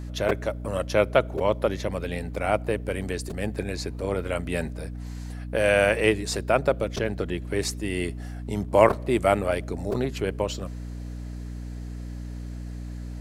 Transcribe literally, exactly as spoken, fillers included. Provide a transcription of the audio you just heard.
cerca, una certa quota, diciamo, delle entrate per investimenti nel settore dell'ambiente. Eh, e il settanta per cento di questi importi vanno ai comuni, cioè possono